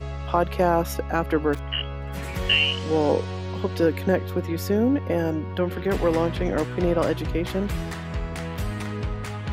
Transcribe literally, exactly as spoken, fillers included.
podcast Afterbirth. We'll hope to connect with you soon, and don't forget we're launching our prenatal education